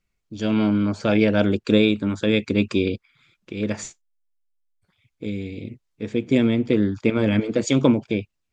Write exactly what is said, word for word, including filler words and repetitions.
Yo no, no sabía darle crédito, no sabía creer que, que era así. Eh, efectivamente el tema de la alimentación como que